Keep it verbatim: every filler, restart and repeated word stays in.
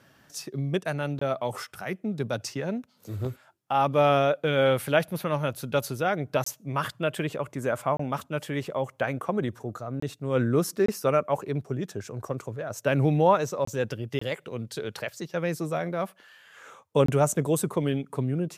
miteinander auch streiten, debattieren. Mhm. Aber äh, vielleicht muss man auch dazu, dazu sagen, das macht natürlich auch, diese Erfahrung macht natürlich auch dein Comedy-Programm nicht nur lustig, sondern auch eben politisch und kontrovers. Dein Humor ist auch sehr direkt und äh, treffsicher, wenn ich so sagen darf. Und du hast eine große Community